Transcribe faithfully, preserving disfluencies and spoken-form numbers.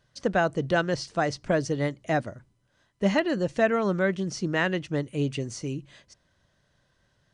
About the dumbest vice president ever. The head of the Federal Emergency Management Agency